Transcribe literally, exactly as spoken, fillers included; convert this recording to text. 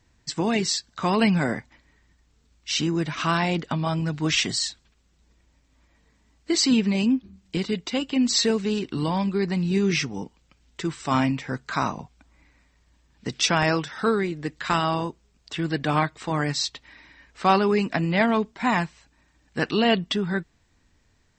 his voice calling her, she would hide among the bushes. This evening, it had taken Sylvie longer than usual to find her cow. The child hurried the cow through the dark forest, following a narrow path that led to her.